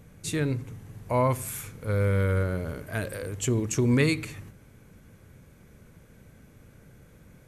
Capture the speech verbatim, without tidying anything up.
of uh, uh, to to make